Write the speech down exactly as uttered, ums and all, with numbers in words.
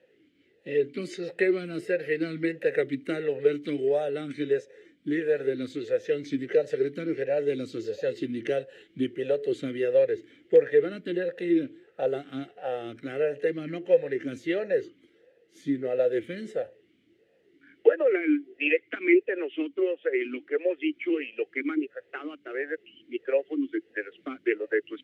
Entonces, ¿qué van a hacer generalmente Capital? Roberto Gual Ángeles, líder de la Asociación Sindical, secretario general de la Asociación Sindical de Pilotos Aviadores, porque van a tener que ir a, la, a, a aclarar el tema, no comunicaciones, sino a la defensa. Bueno, la, directamente nosotros eh, lo que hemos dicho y lo que he manifestado a través de tus micrófonos, de, de, de, de, de tu